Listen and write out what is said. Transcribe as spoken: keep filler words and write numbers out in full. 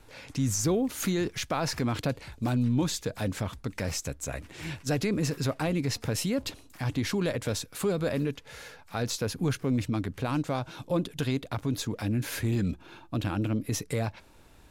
die so viel Spaß gemacht hat, man musste einfach begeistert sein. Seitdem ist so einiges passiert. Er hat die Schule etwas früher beendet, als das ursprünglich mal geplant war, und dreht ab und zu einen Film. Unter anderem ist er